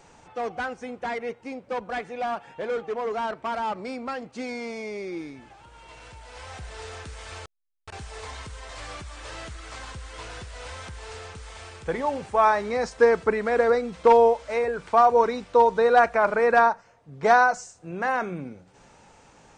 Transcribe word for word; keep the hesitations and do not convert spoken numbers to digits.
Dancing Tigers, quinto Bryzilla, el último lugar para Mi Manchi. Triunfa en este primer evento el favorito de la carrera, Gas Nam.